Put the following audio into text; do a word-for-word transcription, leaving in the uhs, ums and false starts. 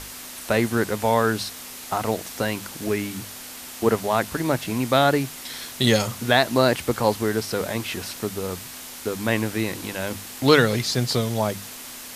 favorite of ours, I don't think we would have liked pretty much anybody. Yeah. That much because we were just so anxious for the the main event, you know. Literally, since um, like